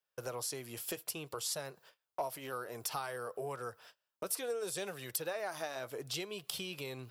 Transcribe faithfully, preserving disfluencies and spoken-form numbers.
that'll save you fifteen percent off your entire order. Let's get into this interview. Today I have Jimmy Keegan